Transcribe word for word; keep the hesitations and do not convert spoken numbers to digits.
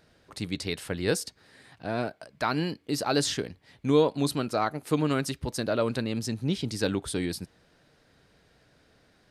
Aktivität verlierst, äh, dann ist alles schön. Nur muss man sagen, fünfundneunzig Prozent aller Unternehmen sind nicht in dieser luxuriösen